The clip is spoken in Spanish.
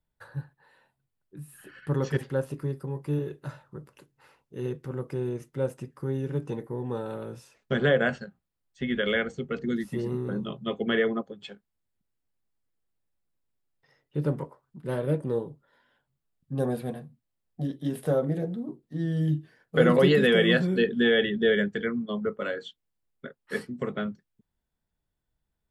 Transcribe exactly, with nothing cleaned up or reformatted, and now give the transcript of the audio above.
s- por lo que Sí, es plástico y como que, ah, hueputa, eh, por lo que es plástico y retiene como más, pues la grasa. Sí, quitar la grasa del plástico es sí, difícil, entonces no, no comería una ponchera. yo tampoco, la verdad no, no me suena. Y, y estaba mirando y Pero ahorita oye, que estamos, deberías, de- eh, deberí- deberían tener un nombre para eso. Es importante.